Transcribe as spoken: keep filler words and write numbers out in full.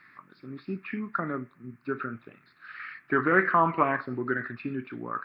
And we see two kind of different things. They're very complex, and we're going to continue to work